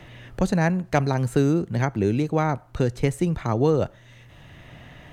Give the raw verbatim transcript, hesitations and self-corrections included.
เพราะฉะนั้นกำลังซื้อนะครับหรือเรียกว่า purchasing power